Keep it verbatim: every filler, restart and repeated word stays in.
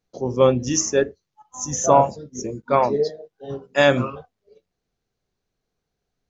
quatre-vingt-dix-sept six cent cinquante M